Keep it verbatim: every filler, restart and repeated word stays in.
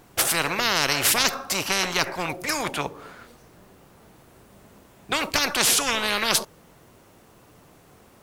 affermare i fatti che egli ha compiuto, non tanto e solo nella nostra